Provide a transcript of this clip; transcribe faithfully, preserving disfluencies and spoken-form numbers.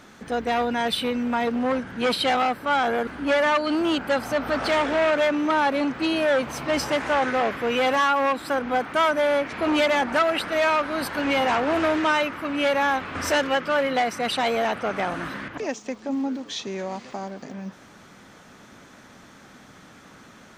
Totdeauna și mai mult ieșeau afară, erau unită, se făceau ore mari, în pieți, peste tot locul. Era o sărbătoare, cum era douăzeci și trei august, cum era unu mai, cum era sărbătorile astea, așa era totdeauna. Este că mă duc și eu afară.